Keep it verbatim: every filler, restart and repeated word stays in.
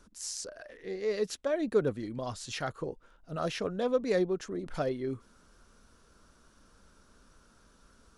It's, it's very good of you, Master Shackle, and I shall never be able to repay you.